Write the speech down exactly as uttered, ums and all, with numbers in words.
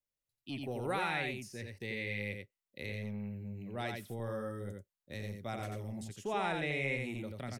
equal rights, este, eh, rights for, eh, para los homosexuales y los transexuales.